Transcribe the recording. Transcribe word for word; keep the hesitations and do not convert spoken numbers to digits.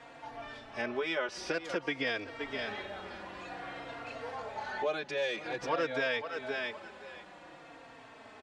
And we are set to begin. What a day. What a day. What a day.